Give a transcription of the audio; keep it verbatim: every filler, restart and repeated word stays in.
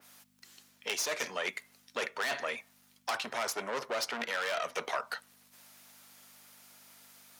A second lake, Lake Brantley, occupies the northwestern area of the park.